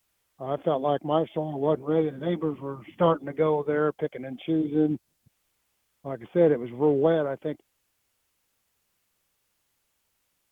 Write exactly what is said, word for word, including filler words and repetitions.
I felt like my soil wasn't ready. The neighbors were starting to go there, picking and choosing. Like I said, it was real wet. I think